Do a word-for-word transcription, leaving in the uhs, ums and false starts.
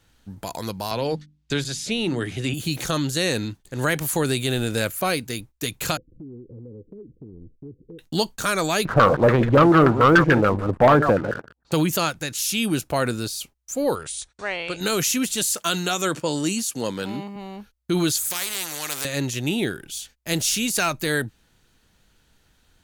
on the bottle. There's a scene where he, he comes in, and right before they get into that fight, they, they cut to another fight scene. Look kind of like her, like a younger version of the bartender. So we thought that she was part of this force. Right. But no, she was just another policewoman mm-hmm. who was fighting one of the engineers. And she's out there